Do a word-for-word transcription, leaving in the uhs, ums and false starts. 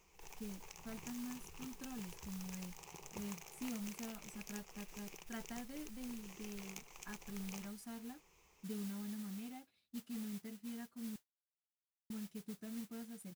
que faltan más controles, como de, de sí, vamos a, o sea, tra, tra, tra, tratar de, de, de aprender a usarla de una buena manera y que no interfiera como, como en que tú también puedas hacer